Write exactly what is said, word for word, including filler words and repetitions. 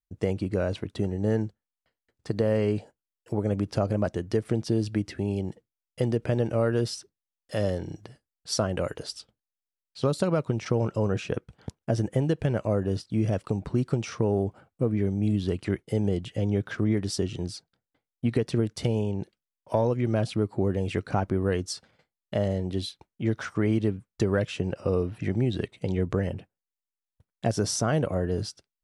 Thank you guys for tuning in. Today, we're going to be talking about the differences between independent artists and signed artists. So let's talk about control and ownership. As an independent artist, you have complete control over your music, your image, and your career decisions. You get to retain all of your master recordings, your copyrights, and just your creative direction of your music and your brand. As a signed artist,